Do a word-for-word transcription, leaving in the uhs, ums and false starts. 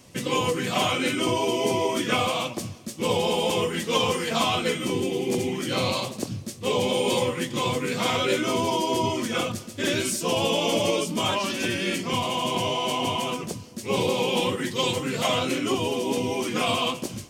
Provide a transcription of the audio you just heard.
Glory, hallelujah. Glory, glory, hallelujah. Glory, glory, hallelujah. His soul's marching on. Glory, glory, hallelujah.